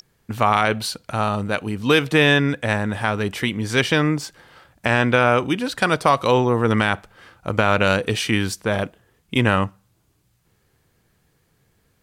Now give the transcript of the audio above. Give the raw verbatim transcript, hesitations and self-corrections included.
vibes uh, that we've lived in and how they treat musicians. And uh, we just kind of talk all over the map about uh, issues that, you know,